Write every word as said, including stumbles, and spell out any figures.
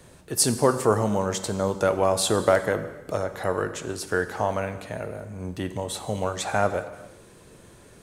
It's important for homeowners to note that while sewer backup uh, coverage is very common in Canada, and indeed most homeowners have it,